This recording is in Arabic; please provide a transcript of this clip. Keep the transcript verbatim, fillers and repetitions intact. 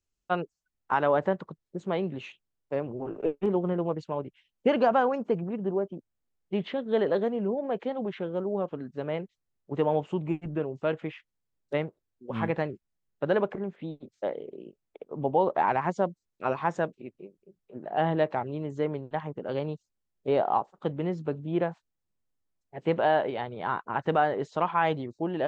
مثلا على وقتها انت كنت بتسمع انجلش، فاهم؟ وايه الاغنيه اللي هم بيسمعوا دي؟ ترجع بقى وانت كبير دلوقتي تشغل الاغاني اللي هم كانوا بيشغلوها في الزمان، وتبقى مبسوط جدا ومفرفش، فاهم؟ وحاجه مم. تانية. فده اللي بتكلم فيه. آه، بابا على حسب على حسب اهلك عاملين ازاي من ناحيه الاغاني. هي اعتقد بنسبه كبيره هتبقى يعني ع- هتبقى الصراحه عادي. كل